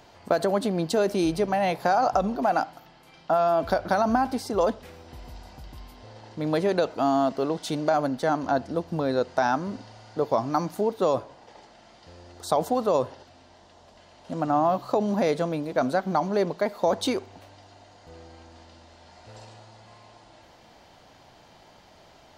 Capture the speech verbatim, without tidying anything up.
Và trong quá trình mình chơi thì chiếc máy này khá là ấm các bạn ạ, à, khá, khá là mát chứ, xin lỗi. Mình mới chơi được uh, từ lúc chín mươi ba phần trăm, à, lúc mười giờ tám được khoảng năm phút rồi, sáu phút rồi. Nhưng mà nó không hề cho mình cái cảm giác nóng lên một cách khó chịu.